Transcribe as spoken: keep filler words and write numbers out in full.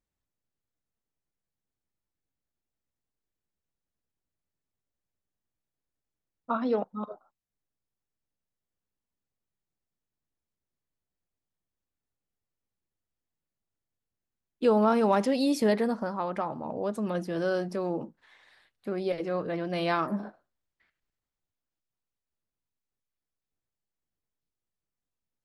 啊，有吗？有吗？有吗？就医学真的很好找吗？我怎么觉得就就也就也就那样。